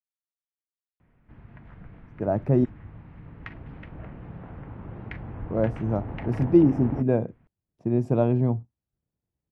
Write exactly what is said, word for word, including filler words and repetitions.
C'était la caille. Ouais, c'est ça. Mais c'est le pays, c'est le pays de la- c'est c'est la région.